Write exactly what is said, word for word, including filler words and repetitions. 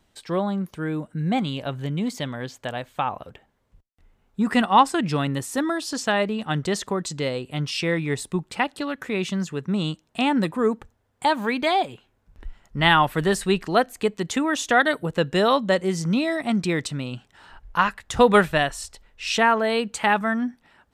strolling through many of the new simmers that I've followed. You can also join the Simmers Society on Discord today and share your spooktacular creations with me and the group every day. Now, for this week, let's get the tour started with a build that is near and dear to me. Oktoberfest Chalet Tavern